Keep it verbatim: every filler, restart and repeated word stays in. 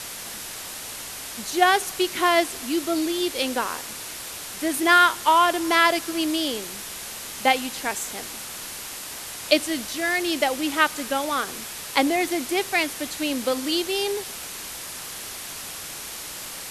Just because you believe in God does not automatically mean that you trust him. It's a journey that we have to go on. And there's a difference between believing